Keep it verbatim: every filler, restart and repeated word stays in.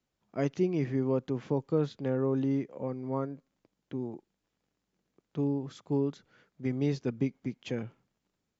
I think if we were to focus narrowly on one to two schools we miss the big picture